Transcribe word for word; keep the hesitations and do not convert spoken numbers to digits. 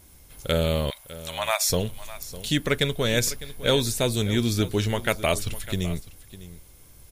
uh, uma nação que, para quem não conhece, é os Estados Unidos depois de uma catástrofe que, nem,